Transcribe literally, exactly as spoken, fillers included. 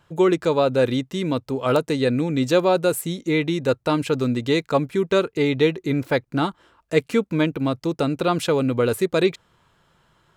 ಭೌಗೋಳಿಕವಾದ ರೀತಿ ಮತ್ತು ಅಳತೆಯನ್ನು ನಿಜವಾದ ಸಿಎಡಿ ದತ್ತಾಂಶದೊಂದಿಗೆ ಕಂಪ್ಯೂಟರ್ ಏಯ್ಡೆಡ್ ಇನ್ಫೆಕ್ಟ್ನ ಎಕ್ಯುಪ್ಮೆಂಟ್ ಮತ್ತು ತಂತ್ರಾಂಶವನ್ನು ಬಳಸಿ ಪರೀಕ್ಷಿಸಲಾಗುತ್ತದೆ.